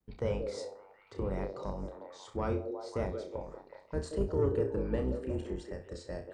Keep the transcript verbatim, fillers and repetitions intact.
thanks to an app called Swipe Status Bar. Let's take a look at the many features that this app